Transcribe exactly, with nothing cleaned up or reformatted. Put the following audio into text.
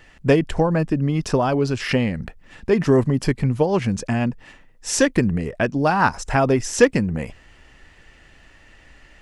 They tormented me till I was ashamed. They drove me to convulsions and sickened me. At last, how they sickened me!